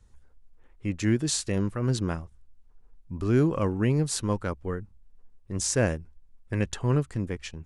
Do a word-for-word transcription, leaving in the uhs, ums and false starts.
He drew the stem from his mouth, blew a ring of smoke upward, and said, in a tone of conviction,